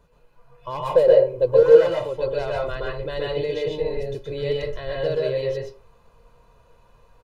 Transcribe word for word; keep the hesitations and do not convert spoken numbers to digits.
Often, the goal of photograph mani manipulation is to create another realistic